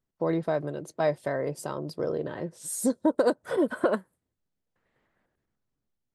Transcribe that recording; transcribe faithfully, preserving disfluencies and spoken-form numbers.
forty-five minutes by ferry sounds really nice.